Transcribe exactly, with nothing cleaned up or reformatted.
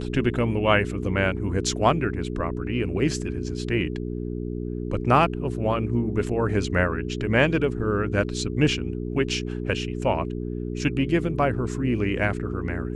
to become the wife of the man who had squandered his property and wasted his estate, but not of one who, before his marriage, demanded of her that submission which, as she thought, should be given by her freely after her marriage.